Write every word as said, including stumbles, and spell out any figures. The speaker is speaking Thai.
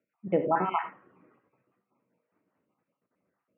หรือว่า